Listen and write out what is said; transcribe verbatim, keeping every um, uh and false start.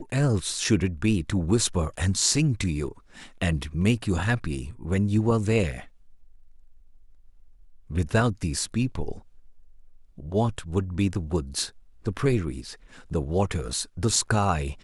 else should it be to whisper and sing to you and make you happy when you are there? Without these people, what would be the woods, the prairies, the waters, the sky,